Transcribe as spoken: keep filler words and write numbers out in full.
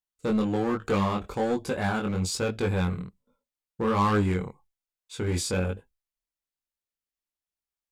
Then the Lord God called to Adam and said to him, "Where are you?" So he said,